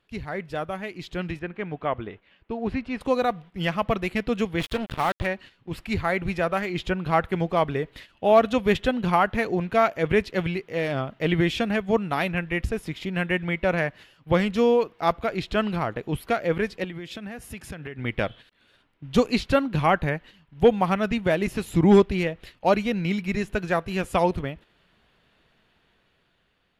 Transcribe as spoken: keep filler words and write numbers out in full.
की हाइट ज़्यादा है ईस्टर्न रीजन के मुकाबले। तो उसी चीज़ को अगर आप यहाँ पर देखें तो जो वेस्टर्न घाट है उसकी हाइट भी ज़्यादा है ईस्टर्न घाट के मुकाबले, और जो वेस्टर्न घाट है उनका एवरेज एलिवेशन है वो नौ सौ से सोलह सौ मीटर है, वहीं जो आपका ईस्टर्न घाट है उसका एवरेज एलिवेशन है छह सौ मीटर। जो ईस्टर्न घाट है वो महानदी वैली से शुरू होती है और ये नीलगिरीज तक जाती है साउथ में,